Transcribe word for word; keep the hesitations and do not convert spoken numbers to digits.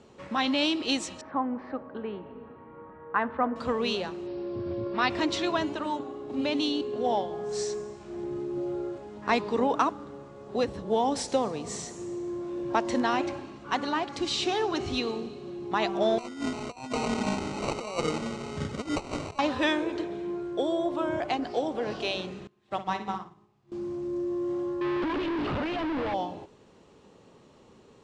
My name is Song-Suk Lee. I'm from Korea. My country went through many wars. I grew up with war stories. But tonight, I'd like to share with you my own. I heard over and over again from my mom. During Korean War,